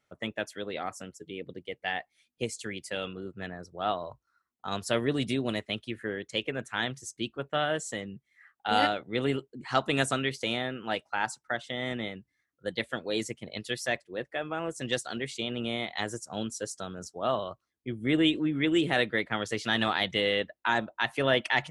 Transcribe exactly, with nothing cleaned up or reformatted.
I think that's really awesome to be able to get that history to a movement as well. Um, so I really do want to thank you for taking the time to speak with us and uh, yeah. really helping us understand like class oppression and the different ways it can intersect with gun violence and just understanding it as its own system as well. We really, we really had a great conversation. I know I did. I I feel like I can